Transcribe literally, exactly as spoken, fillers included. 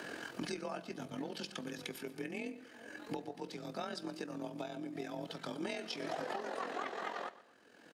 אמרתי לו, אל תדאג, אני לא רוצה שתקבל התקף לב בני, בוא בוא בוא תירגע, הזמנתי לנו ארבעה ימים ביערות הכרמל, שיהיה חתוך.